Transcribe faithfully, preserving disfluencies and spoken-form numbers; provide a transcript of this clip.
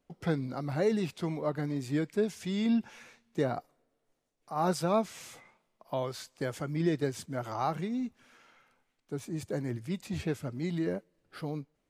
Gruppen am Heiligtum organisierte, fiel der Asaf aus der Familie des Merari, das ist eine levitische Familie, schon